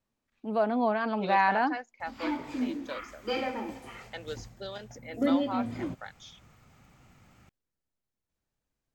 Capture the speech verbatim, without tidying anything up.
Vợ nó ngồi nó ăn lòng He gà was đó. baptized Catholic named Joseph and was fluent in Mohawk and French.